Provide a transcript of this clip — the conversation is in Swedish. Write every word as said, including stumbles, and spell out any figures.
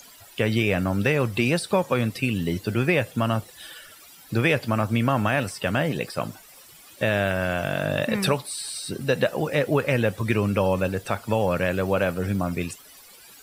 igenom det, och det skapar ju en tillit, och då vet man att då vet man att min mamma älskar mig liksom. Eh, mm. Trots det, och, eller på grund av eller tack vare eller whatever, hur man vill